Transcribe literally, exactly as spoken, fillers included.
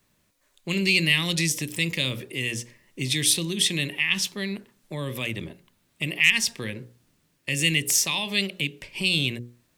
One of the analogies to think of is, is your solution an aspirin or a vitamin? An aspirin, as in it's solving a pain